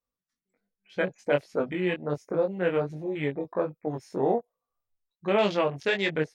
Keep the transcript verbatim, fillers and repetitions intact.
Przedstaw sobie jednostronny rozwój jego korpusu, grożące niebezpieczeństwo